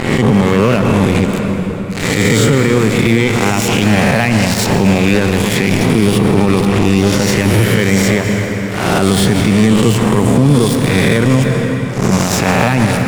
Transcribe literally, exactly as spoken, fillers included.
conmovedora, como dijiste. Eso hebreo describe la entraña conmovida de José, curioso como los judíos hacían referencia a los sentimientos profundos, eternos, como las arañas